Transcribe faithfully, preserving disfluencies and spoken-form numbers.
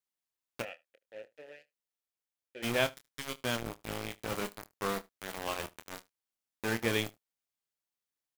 So you have two of them who've known each other for a long life. They're getting